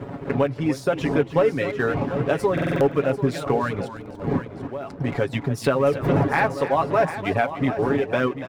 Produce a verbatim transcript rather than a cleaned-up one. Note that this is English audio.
when he's such a good playmaker, that's only going to open up his scoring as well, because you can sell out for the pass a lot less, and you have to be worried about